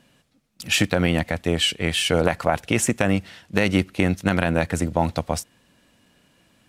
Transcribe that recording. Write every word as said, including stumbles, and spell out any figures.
süteményeket és, és lekvárt készíteni, de egyébként nem rendelkezik banktapasztalattal.